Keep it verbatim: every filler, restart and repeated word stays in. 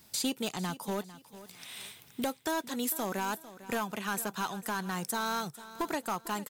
ชีพในอนาคตดรธนิโสรัตน์รองประธานสภาองค์การนายจ้างผู้ประกอบการ